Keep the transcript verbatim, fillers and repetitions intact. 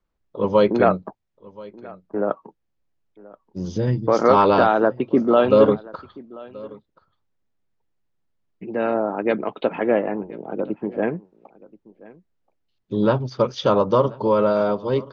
لا. الفايكنج. لا. ازاي يا اسطى اتفرجت على على بيكي بلايندرز. دارك؟ ده عجبني اكتر حاجه يعني عجبتني، فاهم؟ لا ما اتفرجتش على دارك ولا فايكنج.